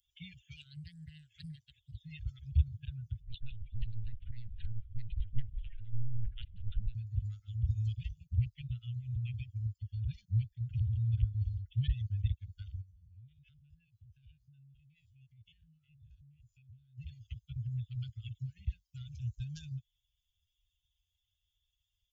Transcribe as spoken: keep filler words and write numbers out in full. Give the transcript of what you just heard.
كيف عندنا حنا تحت مسيح العمال دائما تحت إسلام حنا الله كريم كان نجح نفتح عملنا عندنا عندنا ديما أعمال النظافة مكنا أعمال النظافة المتخاذين مكن أعمال الكمية هذيك بتاع الحملات بتاعتنا النظيفة كامل المواقع البلدية وخاصة في المسابقات العشوائية عندها تماما